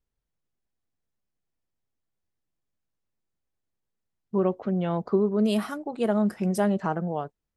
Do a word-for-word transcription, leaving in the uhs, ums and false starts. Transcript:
그렇군요. 그 부분이 한국이랑은 굉장히 다른 것 같아요.